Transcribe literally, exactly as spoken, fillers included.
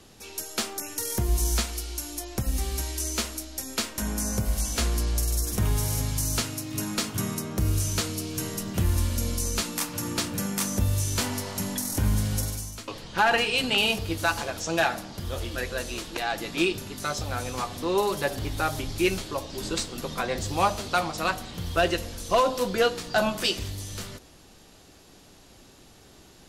Hari ini kita agak senggang, balik lagi ya. Jadi kita senggangin waktu dan kita bikin vlog khusus untuk kalian semua tentang masalah budget, how to build empik.